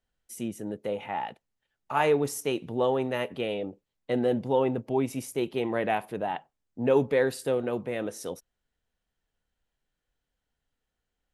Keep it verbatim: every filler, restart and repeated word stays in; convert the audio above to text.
season that they had. Iowa State blowing that game and then blowing the Boise State game right after that. No Bairstow, no Bama Sills.